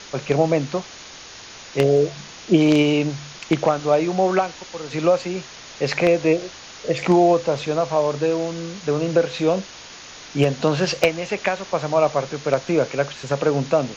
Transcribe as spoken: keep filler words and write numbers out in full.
cualquier momento. Eh, y, y cuando hay humo blanco, por decirlo así, es que, de, es que hubo votación a favor de, un, de una inversión, y entonces en ese caso pasamos a la parte operativa, que es la que usted está preguntando.